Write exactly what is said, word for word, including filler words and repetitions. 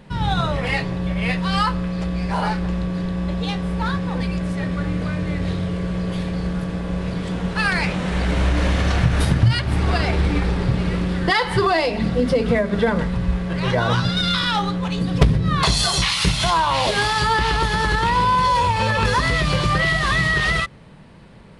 Oh. Give me it. Give me it. Uh, you got it. I can't stop them. They need to send money to win it. Alright. That's the way. That's the way you take care of a drummer. You got him. Oh, look what he's doing. Oh.